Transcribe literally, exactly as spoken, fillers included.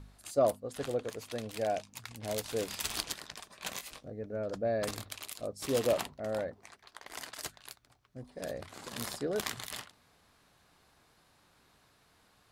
So, let's take a look at what this thing's got and how this is. I'll get it out of the bag. Oh, it's sealed up. Alright. Okay. Unseal it.